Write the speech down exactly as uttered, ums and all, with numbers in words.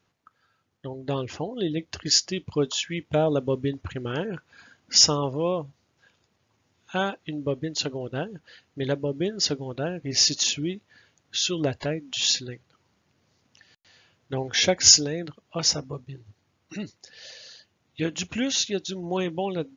Donc, dans le fond, l'électricité produite par la bobine primaire s'en va à une bobine secondaire, mais la bobine secondaire est située sur la tête du cylindre. Donc, chaque cylindre a sa bobine. Il y a du plus, il y a du moins bon là-dedans.